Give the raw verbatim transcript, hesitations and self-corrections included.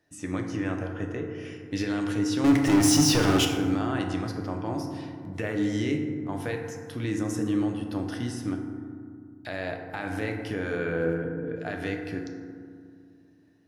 C'est moi qui vais interpréter, mais j'ai l'impression que tu es aussi sur un chemin, et dis-moi ce que tu en penses, d'allier en fait tous les enseignements du tantrisme euh, avec, euh, avec